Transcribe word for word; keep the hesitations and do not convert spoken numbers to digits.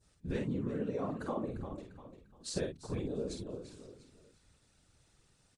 "Then you really are coming," said Queen Elizabeth.